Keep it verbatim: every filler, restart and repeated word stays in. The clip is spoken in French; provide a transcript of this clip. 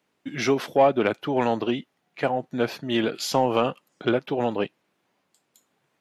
Rue Geoffroy de la Tour Landry, quarante-neuf mille cent vingt La Tour-Landry